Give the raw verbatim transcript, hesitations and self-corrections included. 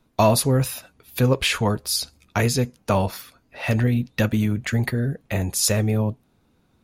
Allsworth, Philip Schwartz, Isaac Dolph, Henry W. Drinker, and Samuel